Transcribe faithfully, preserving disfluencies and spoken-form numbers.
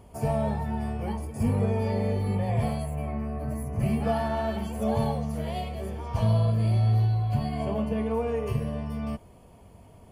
Someone take it away.